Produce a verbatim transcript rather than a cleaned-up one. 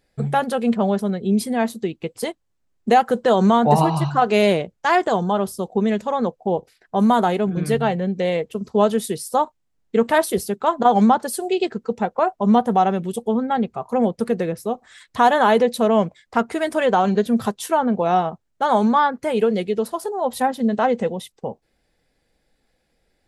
극단적인 경우에서는 임신을 할 수도 있겠지? 내가 그때 엄마한테 와, 솔직하게 딸 대 엄마로서 고민을 털어놓고, 엄마, 나 이런 문제가 음, 있는데 좀 도와줄 수 있어? 이렇게 할 수 있을까? 나 엄마한테 숨기기 급급할걸? 엄마한테 말하면 무조건 혼나니까. 그럼 어떻게 되겠어? 다른 아이들처럼 다큐멘터리 나오는데 좀 가출하는 거야. 난 엄마한테 이런 얘기도 서슴없이 할 수 있는 딸이 되고 싶어.